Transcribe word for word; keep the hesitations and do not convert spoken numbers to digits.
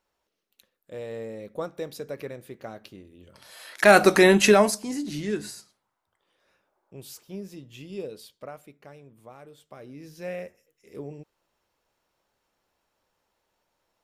É, quanto tempo você tá querendo ficar aqui, João? Cara, tô querendo tirar uns quinze dias. Uns quinze dias para ficar em vários países é eu